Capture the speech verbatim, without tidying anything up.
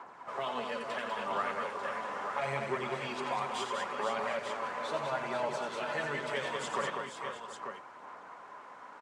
Probably have ten on the right. I have Ray Key's box scraper. I have somebody else's, a Henry Taylor scraper.